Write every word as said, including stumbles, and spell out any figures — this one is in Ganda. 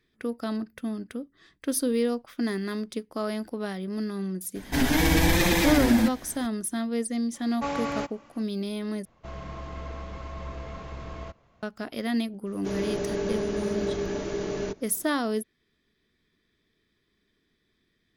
tuuka mu ttuntu tusuubira okufuna nnamutikwa w'enkuba alimu n'omuzira. Tukola okuva ku ssaawa musanvu ez'emisana okutuuka ku kkumi n'emu paka era n'eggulu nga lyetadde bulungi. Essaawa